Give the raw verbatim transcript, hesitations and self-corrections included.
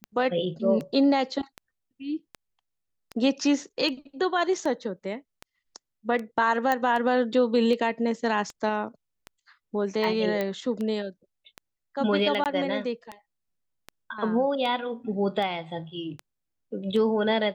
But तो in natural ये चीज एक दो बार ही सच होते हैं, बट बार बार बार बार जो बिल्ली काटने से रास्ता बोलते हैं ये शुभ नहीं होता, कभी मुझे कभार मैंने देखा है। हाँ। वो यार होता है ऐसा कि जो होना रहता